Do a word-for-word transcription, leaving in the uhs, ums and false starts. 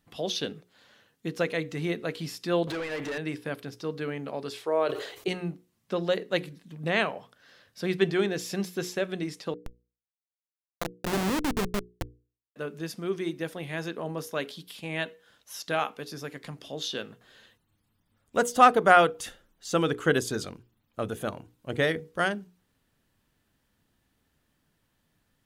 compulsion. It's like I he, like he's still doing identity theft and still doing all this fraud in the like now. So he's been doing this since the seventies till. This movie definitely has it almost like he can't stop. It's just like a compulsion. Let's talk about some of the criticism of the film. Okay, Brian?